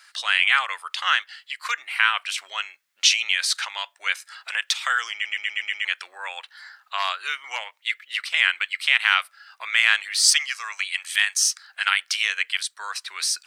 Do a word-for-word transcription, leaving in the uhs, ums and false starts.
playing out over time, you couldn't have just one genius come up with an entirely new, new, new, new, new, new at the world. Uh, well, you you can, but you can't have a man who singularly invents an idea that gives birth to a